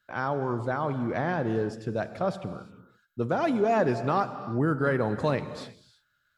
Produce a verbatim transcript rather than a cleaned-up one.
our value add is to that customer. The value add is not we're great on claims.